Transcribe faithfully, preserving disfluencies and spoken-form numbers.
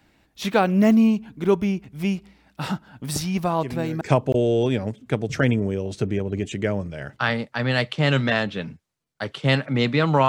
Říká, není, kdo by vy vzýval tvé jméno. A couple, you know, couple training wheels to be able to get you going there. I, I mean, I can't imagine. I can't, maybe I'm wrong.